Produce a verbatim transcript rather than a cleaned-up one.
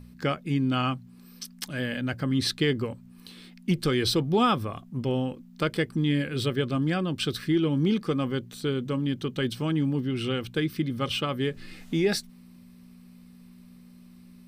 i na, na Kamińskiego. I to jest obława, bo tak jak mnie zawiadamiano przed chwilą, Milko nawet do mnie tutaj dzwonił, mówił, że w tej chwili w Warszawie jest